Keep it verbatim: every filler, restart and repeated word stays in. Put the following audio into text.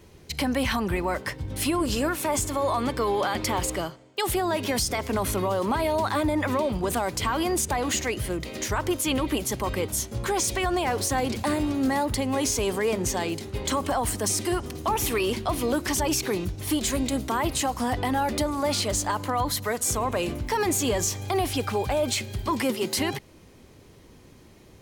can be hungry work. Fuel your festival on the go at Tasca. You'll feel like you're stepping off the Royal Mile and into Rome with our Italian-style street food, Trapezzino pizza pockets. Crispy on the outside and meltingly savoury inside. Top it off with a scoop or three of Luca's ice cream, featuring Dubai chocolate and our delicious Aperol Spritz sorbet. Come and see us, and if you quote Edge, we'll give you two